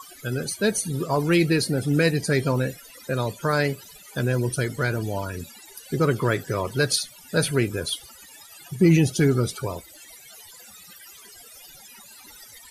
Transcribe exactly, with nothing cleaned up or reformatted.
And let's, let's, I'll read this and let's meditate on it. Then I'll pray, and then we'll take bread and wine. We've got a great God. Let's, let's read this. Ephesians two, verse twelve.